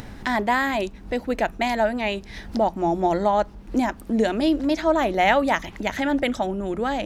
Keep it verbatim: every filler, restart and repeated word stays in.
อ่าได้ไปคุยกับแม่แล้วยังไงบอกหมอหมอรอเนี่ยเหลือไม่ไม่เท่าไหร่แล้วอยากอยากให้มันเป็นของหนูด้วย